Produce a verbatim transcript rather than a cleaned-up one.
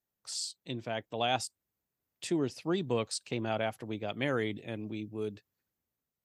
In fact, the last two or three books came out after we got married, and we would